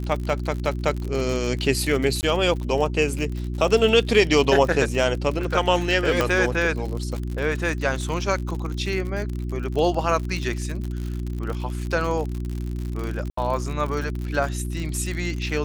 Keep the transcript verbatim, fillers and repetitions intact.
tak tak tak tak tak e, kesiyor mesiyor ama yok domatesli. Tadını nötr ediyor domates yani. Tadını tam anlayamıyorum evet, ben evet, domates evet. olursa. Evet evet yani sonuç olarak kokoreçi yemek böyle bol baharatlı yiyeceksin. Böyle hafiften o böyle ağzına böyle plastiğimsi bir şey